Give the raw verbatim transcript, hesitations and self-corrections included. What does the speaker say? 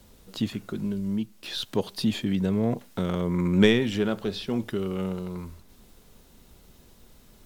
économique, sportif évidemment, euh, mais j'ai l'impression que